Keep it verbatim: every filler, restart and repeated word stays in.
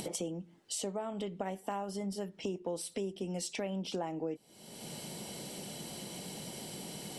setting, surrounded by thousands of people speaking a strange language.